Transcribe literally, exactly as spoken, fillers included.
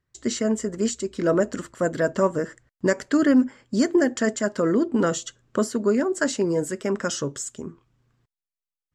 tysięcy dwieście kilometrów kwadratowych, na którym jedna trzecia to ludność posługująca się językiem kaszubskim.